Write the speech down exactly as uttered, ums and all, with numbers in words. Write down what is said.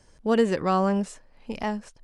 "What is it, Rawlings?" he asked.